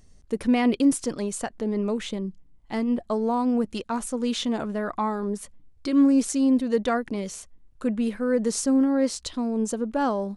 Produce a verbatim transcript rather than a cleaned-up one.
The command instantly set them in motion, and, along with the oscillation of their arms, dimly seen through the darkness, could be heard the sonorous tones of a bell